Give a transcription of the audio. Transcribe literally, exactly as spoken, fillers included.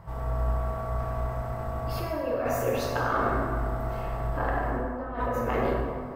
Here in the U S there's um, uh, not as many